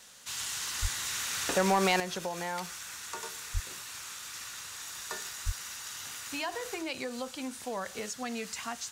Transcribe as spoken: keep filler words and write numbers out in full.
They're more manageable now. The other thing that you're looking for is when you touch